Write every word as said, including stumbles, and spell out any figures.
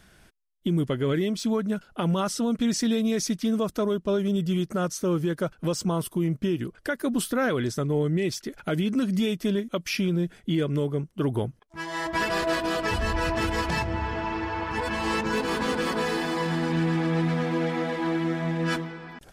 И мы поговорим сегодня о массовом переселении осетин во второй половине девятнадцатого века в Османскую империю, как обустраивались на новом месте, о видных деятелей общины и о многом другом.